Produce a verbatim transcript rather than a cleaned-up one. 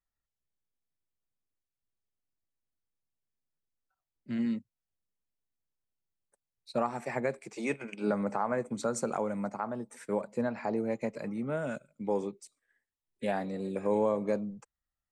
امم صراحة في حاجات كتير لما اتعملت مسلسل أو لما اتعملت في وقتنا الحالي وهي كانت قديمة باظت. يعني اللي هو بجد